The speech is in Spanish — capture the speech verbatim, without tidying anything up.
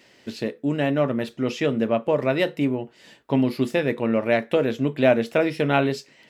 una enorme explosión de vapor radiactivo, como sucede con los reactores nucleares tradicionales,